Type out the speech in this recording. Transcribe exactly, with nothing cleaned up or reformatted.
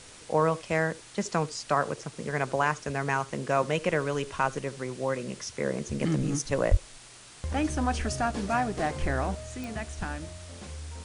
oral care, just don't start with something you're going to blast in their mouth and go. Make it a really positive, rewarding experience and get mm-hmm. them used to it. Thanks so much for stopping by with that, Carol. See you next time.